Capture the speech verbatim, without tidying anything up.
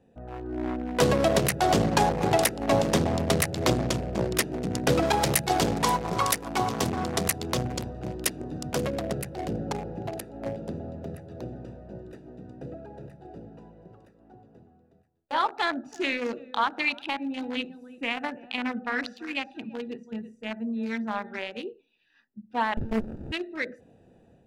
Welcome to Author Academy Elite's seventh anniversary. I can't believe it's been seven years already, but we're super excited